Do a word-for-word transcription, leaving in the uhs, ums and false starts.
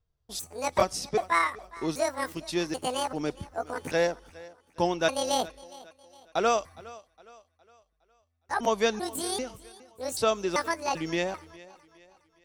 Ne participez pas aux œuvres fructueuses des ténèbres, mais au contraire, condamnez-les. Alors, comme on vient de nous dire, nous sommes des enfants de la lumière.